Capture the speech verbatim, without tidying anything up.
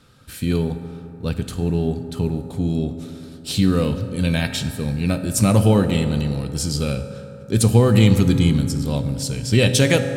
feel like a total, total cool hero in an action film. You're not. It's not a horror game anymore. This is a. It's a horror game for the demons, is all I'm going to say. So yeah, check out